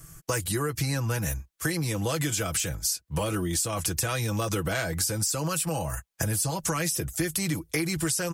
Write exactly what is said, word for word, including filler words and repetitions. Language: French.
Like European linen, premium luggage options, buttery soft Italian leather bags, and so much more. And it's all priced at fifty to eighty percent